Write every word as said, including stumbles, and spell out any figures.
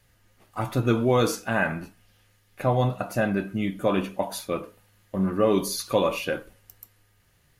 After the war's end, Cowan attended New College, Oxford on a Rhodes Scholarship.